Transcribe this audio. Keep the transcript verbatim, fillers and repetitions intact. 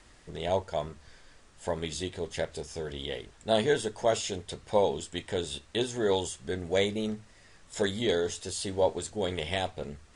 and the outcome from Ezekiel chapter thirty-eight. Now here's a question to pose, because Israel's been waiting for years to see what was going to happen